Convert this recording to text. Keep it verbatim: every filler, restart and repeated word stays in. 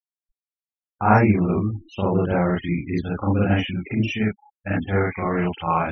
Aiulu solidarity is a combination of kinship and territorial ties.